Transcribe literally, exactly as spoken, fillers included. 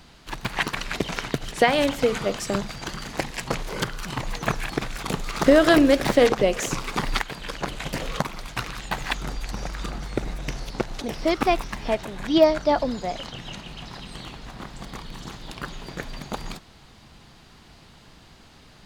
Sei ein Feldwechsel. Höre mit Feldplex. Mit Feldplex helfen wir der Umwelt.